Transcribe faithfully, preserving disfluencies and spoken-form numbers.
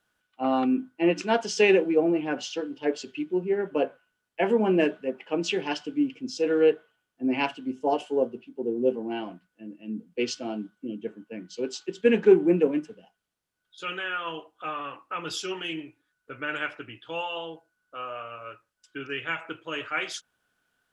Um, and it's not to say that we only have certain types of people here, but everyone that, that comes here has to be considerate, and they have to be thoughtful of the people they live around, and, and based on, you know, different things. So it's it's been a good window into that. So now uh, I'm assuming the men have to be tall. Uh, do they have to play high school?